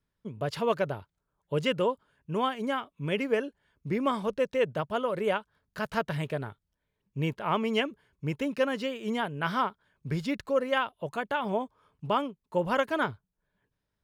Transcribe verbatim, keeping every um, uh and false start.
ᱵᱟᱪᱷᱟᱣ ᱟᱠᱟᱫᱟ ᱚᱡᱮ ᱫᱚ ᱱᱚᱶᱟ ᱤᱧᱟᱹᱜ ᱢᱮᱰᱤᱣᱮᱞ ᱵᱤᱢᱟᱹ ᱦᱚᱛᱮᱛᱮ ᱫᱟᱯᱟᱞᱚᱜ ᱨᱮᱭᱟᱜ ᱠᱟᱛᱷᱟ ᱛᱟᱦᱮᱸ ᱠᱟᱱᱟ ᱾ ᱱᱤᱛ ᱟᱢ ᱤᱧᱮᱢ ᱢᱤᱛᱟᱹᱧ ᱠᱟᱱᱟ ᱡᱮ ᱤᱧᱟᱹᱜ ᱱᱟᱦᱟᱜ ᱵᱷᱤᱡᱤᱴ ᱠᱚ ᱨᱮᱭᱟᱜ ᱚᱠᱟᱴᱟᱜ ᱦᱚᱸ ᱵᱟᱝ ᱠᱚᱵᱷᱟᱨ ᱟᱠᱟᱱᱟ ?